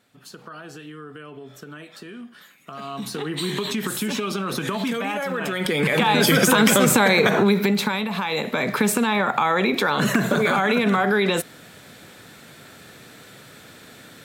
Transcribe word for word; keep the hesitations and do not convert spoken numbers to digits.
Surprised that you were available tonight too. Um, so we, we booked you for two shows in a row. So don't be Cody bad. And I were drinking. And Guys, I'm so sorry. We've been trying to hide it, but Chris and I are already drunk. We already had margaritas.